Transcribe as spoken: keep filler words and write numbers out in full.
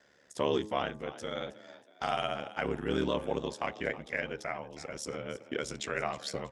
It's totally fine, but uh, uh, I would really love one of those Hockey Night in Canada towels as a as a trade off. So